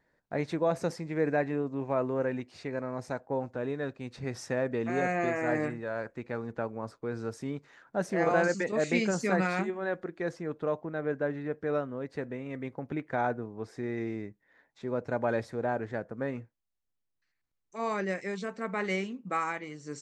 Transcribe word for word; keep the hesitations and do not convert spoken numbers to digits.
A gente gosta assim de verdade do, do valor ali que chega na nossa conta ali, né? Do que a gente recebe ali, apesar É, de já ter que aguentar algumas coisas assim. Assim, o é horário é ossos bem, do é bem ofício, né? cansativo, né? Porque assim, eu troco, na verdade, o dia pela noite, é bem, é bem complicado. Você chegou a trabalhar esse horário já também? Olha, eu já trabalhei em bares,